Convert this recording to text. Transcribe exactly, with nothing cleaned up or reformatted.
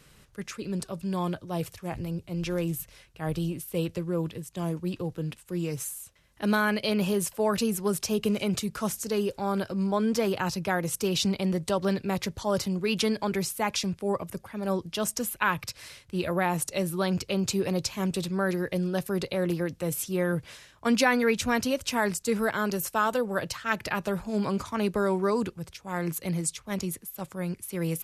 for treatment of non-life-threatening injuries. Gardaí say the road is now reopened for use. A man in his forties was taken into custody on Monday at a Garda station in the Dublin metropolitan region under Section four of the Criminal Justice Act. The arrest is linked into an attempted murder in Lifford earlier this year. On January twentieth, Charles Dooher and his father were attacked at their home on Connyborough Road, with Charles in his twenties suffering serious